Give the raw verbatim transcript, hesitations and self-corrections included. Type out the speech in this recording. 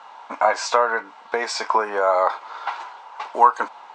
I started basically uh, working